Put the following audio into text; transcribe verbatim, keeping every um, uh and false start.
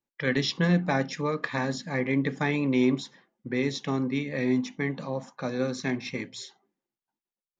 Traditional patchwork has identifying names based on the arrangement of colours and shapes.